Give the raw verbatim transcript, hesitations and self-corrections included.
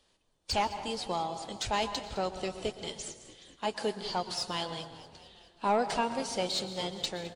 tapped these walls and tried to probe their thickness. I couldn't help smiling. Our conversation then turned